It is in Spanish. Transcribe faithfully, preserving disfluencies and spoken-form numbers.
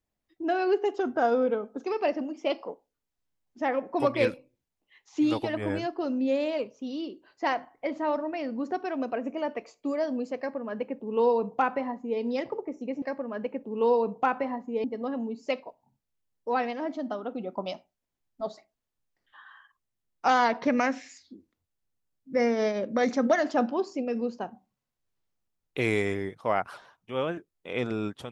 No me gusta el chontaduro. Es que me parece muy seco. O sea, como Con miel, que sí, no yo con lo he miel. comido con miel, sí. O sea, el sabor no me disgusta, pero me parece que la textura es muy seca por más de que tú lo empapes así de miel, como que sigue seca por más de que tú lo empapes así de, entiendo, es muy seco. O al menos el chontaduro que yo he comido. No sé. Ah, ¿qué más? Eh, bueno, el cham- bueno, el champú sí me gusta. Eh, joda, yo el, el